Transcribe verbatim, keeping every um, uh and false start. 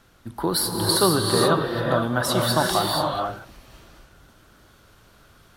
du Causse de Sauveterre dans le Massif central.